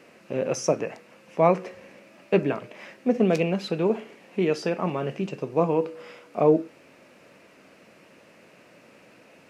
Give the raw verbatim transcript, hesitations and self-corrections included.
الصدع فالت بلان. مثل ما قلنا الصدوع هي تصير أما نتيجة الضغط أو